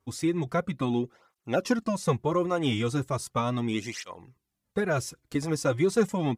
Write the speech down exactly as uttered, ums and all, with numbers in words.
siedmu kapitolu načrtol som porovnanie Jozefa s pánom Ježišom. Teraz, keď sme sa v Jozefovom